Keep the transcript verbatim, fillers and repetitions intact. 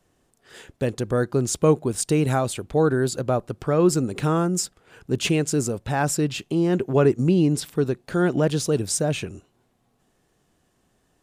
Bente Birkeland spoke with State House reporters about the pros and the cons, the chances of passage, and what it means for the current legislative session.